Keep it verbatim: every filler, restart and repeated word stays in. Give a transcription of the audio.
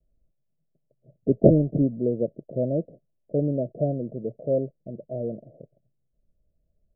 The T N T blows up the Cronite, forming a candle to the coal and iron atom.